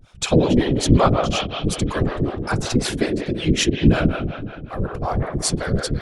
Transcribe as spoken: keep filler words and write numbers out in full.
told you as much, Mister Grimmer, as it is fit that you should know, I replied with severity.